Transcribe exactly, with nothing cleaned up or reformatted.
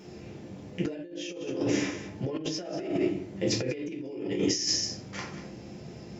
Garden stroganoff, monosabe, and spaghetti bolognese.